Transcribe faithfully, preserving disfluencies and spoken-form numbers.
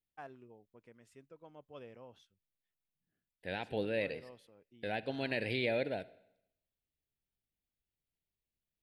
algo, porque me siento como poderoso. Te Me da siento poderes, poderoso te y, da como ajá, energía, ¿verdad?